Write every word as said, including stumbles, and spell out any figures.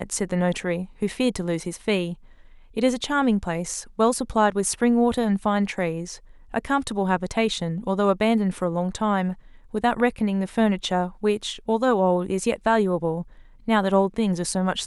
said the notary, who feared to lose his fee. "It is a charming place, well supplied with spring water and fine trees, a comfortable habitation, although abandoned for a long time, without reckoning the furniture, which, although old, is yet valuable, now that old things are so much